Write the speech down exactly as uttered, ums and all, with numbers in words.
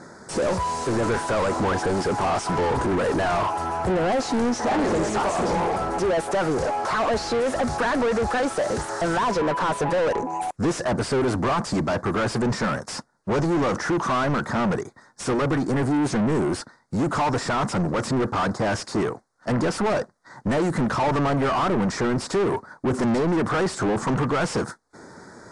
So, I've never felt like more things are possible than right now. In the right shoes, anything's possible. D S W, countless shoes at brag-worthy prices. Imagine the possibilities. This episode is brought to you by Progressive Insurance. Whether you love true crime or comedy, celebrity interviews or news, you call the shots on what's in your podcast queue. And guess what? Now you can call them on your auto insurance too, with the Name Your Price tool from Progressive.